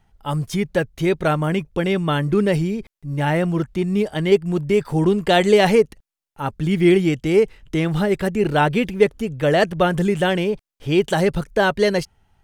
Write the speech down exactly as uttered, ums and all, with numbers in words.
आमची तथ्ये प्रामाणिकपणे मांडूनही न्यायमूर्तींनी अनेक मुद्दे खोडून काढले आहेत. आपली वेळ येते तेव्हा एखादी रागीट व्यक्ती गळ्यात बांधली जाणे हेच आहे फक्त आपल्या नश